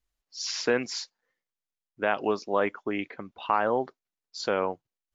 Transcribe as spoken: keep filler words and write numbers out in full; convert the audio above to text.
since that was likely compiled. So